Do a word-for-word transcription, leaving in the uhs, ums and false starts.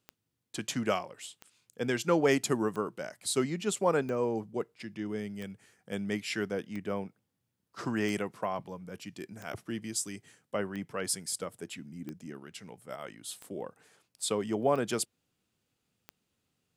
to two dollars. And there's no way to revert back. So you just want to know what you're doing and, and make sure that you don't create a problem that you didn't have previously by repricing stuff that you needed the original values for. So you'll want to just